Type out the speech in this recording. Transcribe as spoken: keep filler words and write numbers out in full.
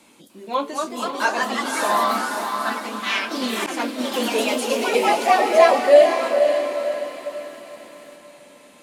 We want this to be an upbeat song, something happy, something you can dance to. If it comes out good,